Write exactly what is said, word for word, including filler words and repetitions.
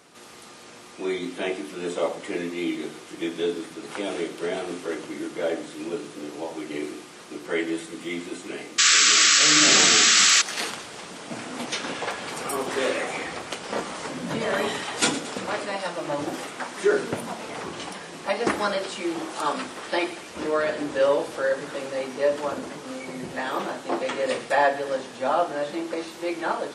We thank you for this opportunity to, to do business with the County of Brown and pray for your guidance and wisdom in what we do. We pray this in Jesus' name. Amen. Amen. Okay. Jerry, why can I have a moment? Sure. I just wanted to um, thank Nora and Bill for everything they did when we were down. I think they did a fabulous job, and I think they should be acknowledged